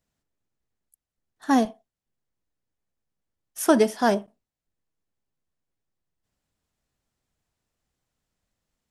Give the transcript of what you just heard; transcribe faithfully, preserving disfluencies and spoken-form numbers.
はい。そうです。はい。